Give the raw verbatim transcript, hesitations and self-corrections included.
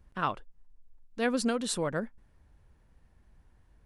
Out. There was no disorder.